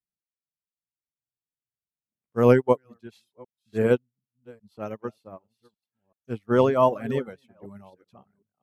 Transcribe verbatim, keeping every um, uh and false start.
Really, what we just did inside of ourselves is really all any of us are doing all the time.